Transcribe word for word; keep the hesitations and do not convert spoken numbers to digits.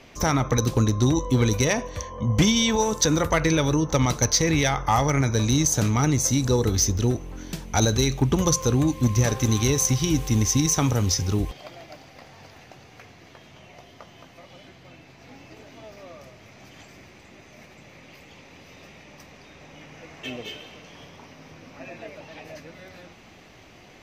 ಸ್ಥಾನ ಪಡೆದುಕೊಂಡಿದ್ದು ಇವಳಿಗೆ ಬಿಇಒ ಚಂದ್ರ ಪಾಟೀಲ್ ಅವರು ತಮ್ಮ ಕಚೇರಿಯ ಆವರಣದಲ್ಲಿ ಸನ್ಮಾನಿಸಿ ಗೌರವಿಸಿದರು. ಅಲ್ಲದೆ ಕುಟುಂಬಸ್ಥರು ವಿದ್ಯಾರ್ಥಿನಿಗೆ ಸಿಹಿ ತಿನ್ನಿಸಿ ಸಂಭ್ರಮಿಸಿದರು.